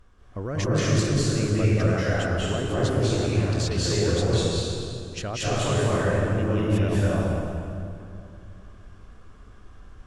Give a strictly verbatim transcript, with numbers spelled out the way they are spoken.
A Russian sustained by the Germans with rifles aiming to save the horses. Shots were fired and an Indian fell.